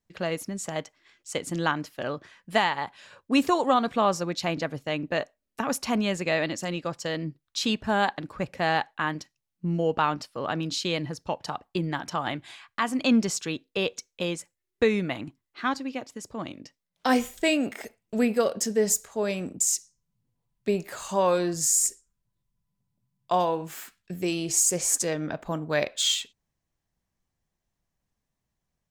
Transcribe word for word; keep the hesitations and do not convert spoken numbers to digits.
closed and instead sits in landfill there. We thought Rana Plaza would change everything, but that was ten years ago and it's only gotten cheaper and quicker and more bountiful. I mean, Shein has popped up in that time. As an industry, it is booming. How do we get to this point? I think we got to this point because of the system upon which